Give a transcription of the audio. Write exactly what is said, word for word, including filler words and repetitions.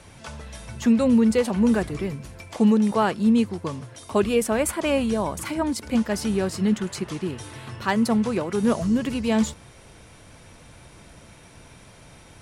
중동 문제 전문가들은 고문과 임의구금, 거리에서의 살해에 이어 사형 집행까지 이어지는 조치들이 반정부 여론을 억누르기 위한 수